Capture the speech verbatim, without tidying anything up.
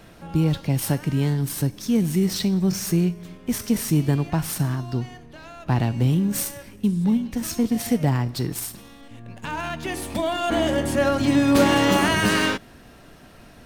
Perca essa criança que existe em você, esquecida no passado. Parabéns e muitas felicidades.